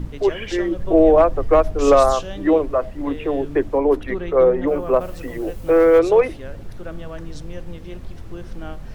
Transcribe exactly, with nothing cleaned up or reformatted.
pus și o altă clasă la Ion Blasiu, liceul tehnologic Ion Blasiu. Noi